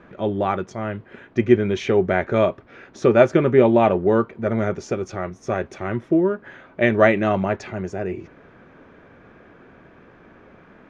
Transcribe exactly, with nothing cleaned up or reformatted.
a lot of time to getting the show back up. So that's going to be a lot of work that I'm going to have to set aside time for. And right now, my time is at a